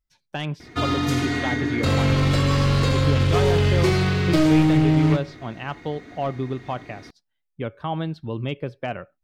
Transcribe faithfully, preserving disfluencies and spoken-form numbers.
Thanks for listening to Strategy of Finance. If you enjoy our show, please rate and review us on Apple or Google Podcasts. Your comments will make us better.